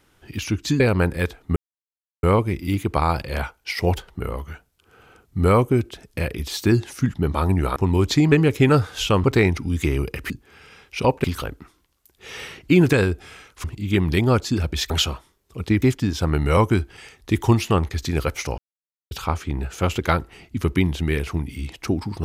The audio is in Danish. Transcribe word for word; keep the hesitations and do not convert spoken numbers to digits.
Et stykke tid lærer man, at mørke ikke bare er sort mørke. Mørket er et sted fyldt med mange nuancer. På en måde til dem, jeg kender, som på dagens udgave af Pil, så opdager Pilgrim. En af dem, igennem længere tid har beskanser, og det beskæftigede sig med mørket, det kunstneren Christine Repstorff. Jeg traf hende første gang i forbindelse med, at hun i to tusind